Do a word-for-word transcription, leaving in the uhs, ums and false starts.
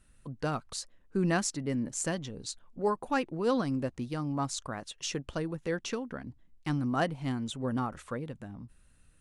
Ducks, who nested in the sedges, were quite willing that the young muskrats should play with their children, and the mud hens were not afraid of them.